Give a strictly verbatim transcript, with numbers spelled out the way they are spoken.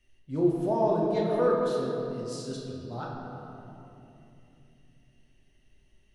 You'll fall and get hurt, said his sister Lot.